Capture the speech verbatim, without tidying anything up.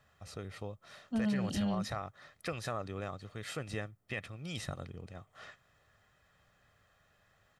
所以说，在这种情况下，正向的流量就会瞬间变成逆向的流量。